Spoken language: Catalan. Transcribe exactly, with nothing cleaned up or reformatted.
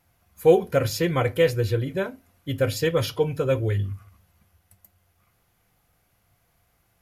Fou tercer marquès de Gelida i tercer vescomte de Güell.